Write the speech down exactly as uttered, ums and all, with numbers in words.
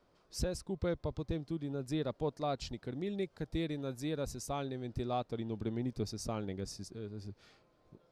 Vse skupaj pa potem tudi nadzira podtlačni krmilnik, kateri nadzira sesalni ventilator in obremenitev sesalnega